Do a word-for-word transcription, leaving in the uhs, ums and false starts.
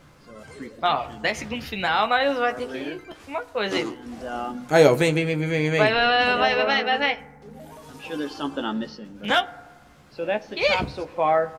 Ó, dez segundos final, nós vai ter que ir uma coisa aí. Aí, ó, vem, vem, vem, vem, vem, vem. Vai, vai, vai, vai, vai, vai, vai, vai. I'm sure there's something I'm missing. But... Não. So that's the top so far.